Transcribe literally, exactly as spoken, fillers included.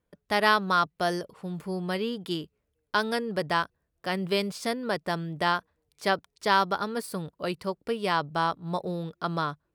ꯇꯔꯥꯃꯥꯄꯜ ꯍꯨꯝꯐꯨꯃꯔꯤꯒꯤ ꯑꯉꯟꯕꯗ ꯀꯟꯚꯦꯟꯁꯟ ꯃꯇꯝꯗ ꯆꯞ ꯆꯥꯕ ꯑꯃꯁꯨꯡ ꯑꯣꯏꯊꯣꯛꯄ ꯌꯥꯕ ꯃꯑꯣꯡ ꯑꯃ